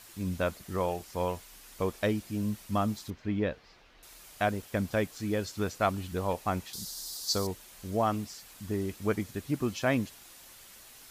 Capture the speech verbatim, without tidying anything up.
in that role for about eighteen months to three years. And it can take three years to establish the whole function. So once the, if the people change,